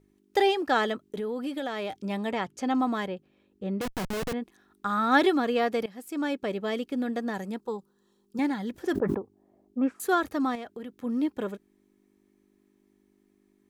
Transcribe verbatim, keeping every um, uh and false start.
ഇത്രയും കാലം രോഗികളായ ഞങ്ങടെ അച്ഛനമ്മമാരെ എൻറെ സഹോദരൻ ആരും അറിയാതെ രഹസ്യമായി പരിപാലിക്കുന്നുണ്ടെന്ന് അറിഞ്ഞപ്പോ ഞാൻ അത്ഭുതപ്പെട്ടു. നിസ്വാർത്ഥമായ ഒരു പുണ്യപ്രവൃത്തി.